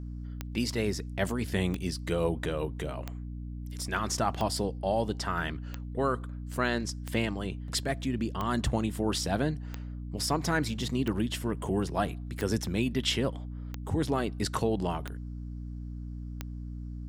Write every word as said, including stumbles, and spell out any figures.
These days, everything is go, go, go. It's nonstop hustle all the time. Work, friends, family expect you to be on twenty-four seven. Well, sometimes you just need to reach for a Coors Light because it's made to chill. Coors Light is cold lager.